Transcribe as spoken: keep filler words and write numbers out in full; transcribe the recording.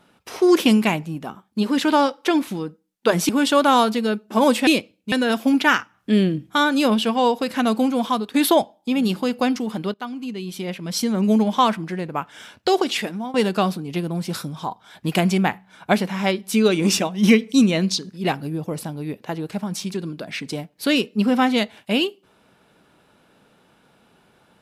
铺天盖地的，你会收到政府短信，会收到这个朋友圈里面的轰炸，嗯啊，你有时候会看到公众号的推送，因为你会关注很多当地的一些什么新闻公众号什么之类的吧，都会全方位的告诉你这个东西很好，你赶紧买，而且它还饥饿营销，一个一年只一两个月或者三个月，它这个开放期就这么短时间，所以你会发现，哎。